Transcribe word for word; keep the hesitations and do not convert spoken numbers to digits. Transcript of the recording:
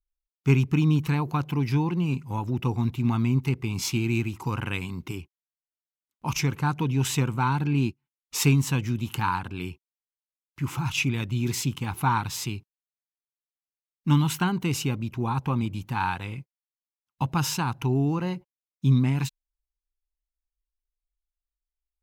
Per i primi tre o quattro giorni ho avuto continuamente pensieri ricorrenti. Ho cercato di osservarli senza giudicarli. Più facile a dirsi che a farsi. Nonostante sia abituato a meditare, ho passato ore immerso